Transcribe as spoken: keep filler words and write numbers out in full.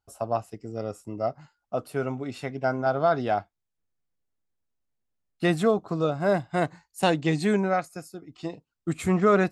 sabah sekiz arasında. Atıyorum bu işe gidenler var ya. Gece okulu. He, he. Sen gece üniversitesi iki, üçüncü öğretim